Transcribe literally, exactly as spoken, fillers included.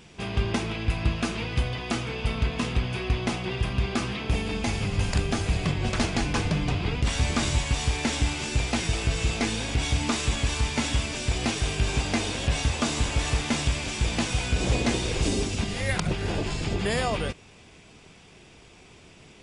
Nailed it.